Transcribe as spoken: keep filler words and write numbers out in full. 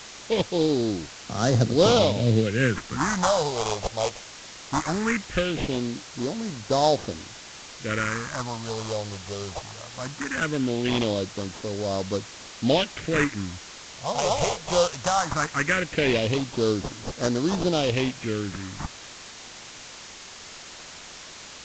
Oh, I have a well, I know who it is. But you know who it is, Mike. The only person, the only Dolphin that I ever really owned a jersey of. I did have a Marino, I think, for a while, but Mark Clayton. Oh, I hate jer- guys, I, I got to tell you, I hate jerseys. And the reason I hate jerseys